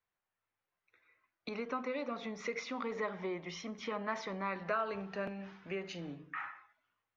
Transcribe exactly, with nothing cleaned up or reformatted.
Il est enterré dans une section réservée du cimetière national d'Arlington, Virginie.